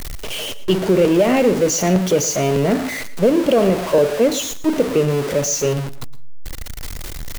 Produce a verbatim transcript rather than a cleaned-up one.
Οι κουρελιάριδες σαν και εσένα δεν τρώνε κότες ούτε πίνουν κρασί.